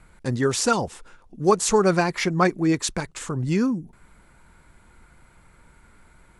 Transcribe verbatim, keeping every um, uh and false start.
And yourself, what sort of action might we expect from you?